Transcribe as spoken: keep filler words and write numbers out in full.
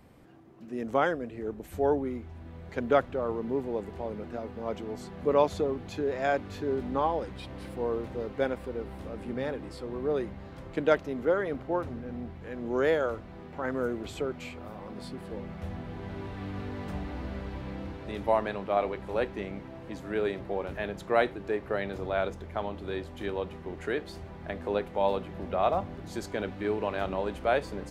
The environment here before we conduct our removal of the polymetallic nodules, but also to add to knowledge for the benefit of, of humanity. So we're really conducting very important and, and rare primary research uh, on the seafloor. The environmental data we're collecting is really important, and it's great that Deep Green has allowed us to come onto these geological trips and collect biological data. It's just going to build on our knowledge base, and it's